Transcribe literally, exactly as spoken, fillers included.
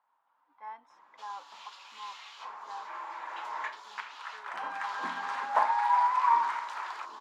Dense cloud of smoke is then turned into a